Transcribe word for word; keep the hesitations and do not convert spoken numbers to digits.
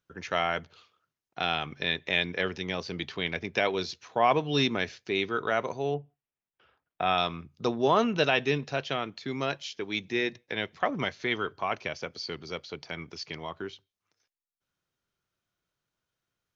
tribe, um, and and everything else in between. I think that was probably my favorite rabbit hole. Um, the one that I didn't touch on too much that we did, and it, probably my favorite podcast episode was episode ten of the Skinwalkers.